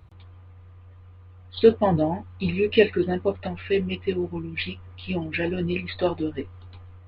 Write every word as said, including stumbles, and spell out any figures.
Cependant, il y eut quelques importants faits météorologiques qui ont jalonné l'histoire de Ré.